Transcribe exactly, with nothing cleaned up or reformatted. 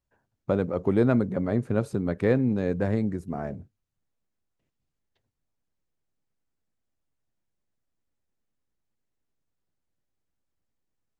فنبقى كلنا متجمعين في نفس المكان، آه، ده هينجز معانا.